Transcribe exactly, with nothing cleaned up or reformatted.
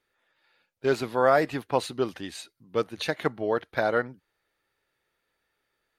There is a variety of possibilities, but the checkerboard pattern